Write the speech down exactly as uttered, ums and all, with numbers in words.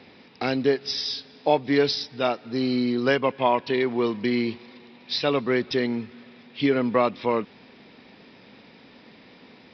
And it's obvious that the Labour Party will be celebrating here in Bradford